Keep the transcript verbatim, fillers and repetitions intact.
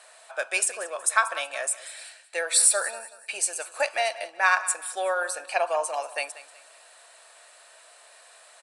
But basically what was happening is there are certain pieces of equipment and mats and floors and kettlebells and all the things